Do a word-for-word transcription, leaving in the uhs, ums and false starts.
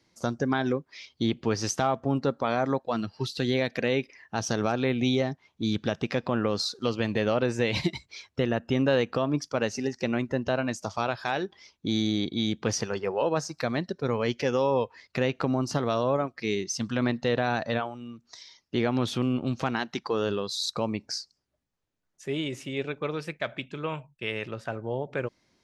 bastante malo y pues estaba a punto de pagarlo cuando justo llega Craig a salvarle el día y platica con los, los vendedores de, de la tienda de cómics para decirles que no intentaran estafar a Hal y, y pues se lo llevó básicamente, pero ahí quedó Craig como un salvador, aunque simplemente era, era un, digamos, un, un fanático de los cómics. Sí, sí, recuerdo ese capítulo que lo salvó, pero